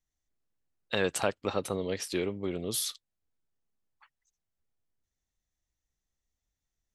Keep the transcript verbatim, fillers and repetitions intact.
Evet, haklı tanımak istiyorum. Buyurunuz.